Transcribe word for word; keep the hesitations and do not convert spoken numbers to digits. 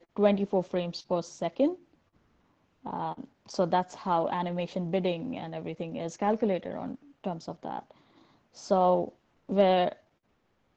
twenty-four frames per second. Um, so that's how animation bidding and everything is calculated on terms of that. So where